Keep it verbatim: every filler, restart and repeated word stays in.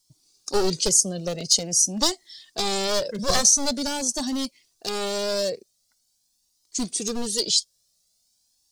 O ülke sınırları içerisinde. E, bu aslında biraz da hani e, kültürümüzü işte